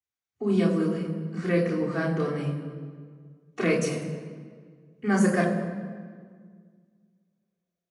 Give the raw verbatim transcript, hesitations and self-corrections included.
Уявили греки луга Дони. Третє. На Закарпатті